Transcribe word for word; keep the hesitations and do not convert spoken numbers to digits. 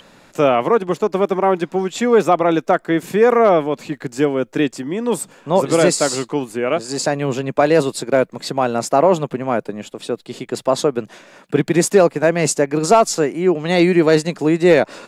Вроде бы что-то в этом раунде получилось. Забрали Така и Фера. Вот Хика делает третий минус. Но забирает здесь, также Колдзера. Здесь они уже не полезут, сыграют максимально осторожно. Понимают они, что все-таки Хика способен при перестрелке на месте огрызаться. И у меня, Юрий, возникла идея.